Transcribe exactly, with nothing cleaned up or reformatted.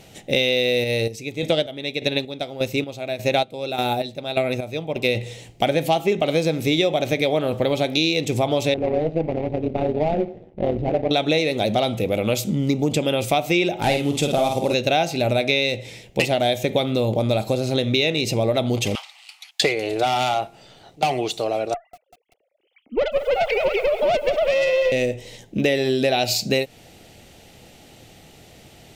Eh, sí que es cierto que también hay que tener en cuenta, como decimos, agradecer a todo la, el tema de la organización, porque parece fácil, parece sencillo, parece que bueno, nos ponemos aquí, enchufamos el O B S, ponemos aquí tal igual, eh, sale por la Play, venga, y para adelante, pero no es ni mucho menos fácil, hay mucho trabajo por detrás y la verdad que pues se agradece cuando, cuando las cosas salen bien y se valoran mucho, ¿no? Sí, da, da un gusto, la verdad. Eh, del, de las... De...